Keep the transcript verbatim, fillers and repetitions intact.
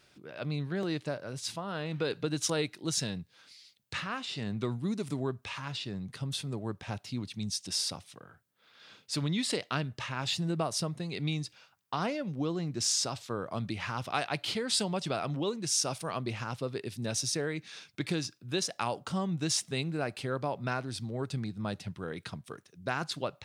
I mean, really, if that, that's fine. But, but it's like, listen, passion, the root of the word passion comes from the word pati, which means to suffer. So when you say I'm passionate about something, it means I am willing to suffer on behalf. I, I care so much about it. I'm willing to suffer on behalf of it if necessary, because this outcome, this thing that I care about matters more to me than my temporary comfort. That's what